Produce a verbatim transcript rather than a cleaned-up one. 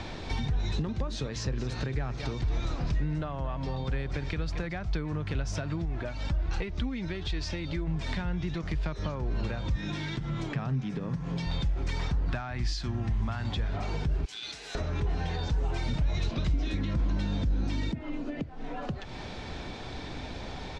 Non posso essere lo stregatto? No, amore, perché lo stregatto è uno che la sa lunga. E tu invece sei di un candido che fa paura. Candido? Dai, su, mangia.